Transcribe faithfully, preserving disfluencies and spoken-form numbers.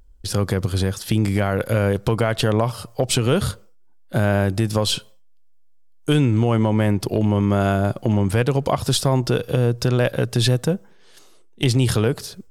er ook hebben gezegd, Vingegaard, uh, Pogacar lag op zijn rug. Uh, dit was een mooi moment om hem, uh, om hem verder op achterstand te, uh, te, le- te zetten. Is niet gelukt.